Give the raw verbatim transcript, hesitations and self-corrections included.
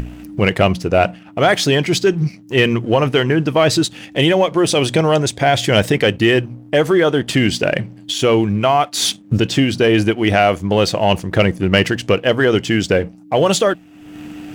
when it comes to that. I'm actually interested in one of their new devices. And you know what, Bruce? I was going to run this past you, and I think I did. Every other Tuesday, so not the Tuesdays that we have Melissa on from Cutting Through the Matrix, but every other Tuesday, I want to start